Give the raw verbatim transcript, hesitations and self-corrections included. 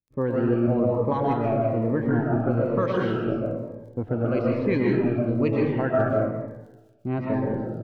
For the more floppy drive, for the original, for the first two, but for the Lacy two, the widget hard drive. Yeah, that's what it is.